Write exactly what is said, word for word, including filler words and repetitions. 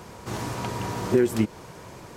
There's the